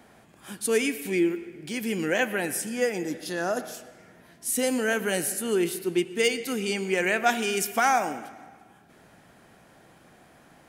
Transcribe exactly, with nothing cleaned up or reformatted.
So if we give him reverence here in the church, same reverence too is to be paid to him wherever he is found.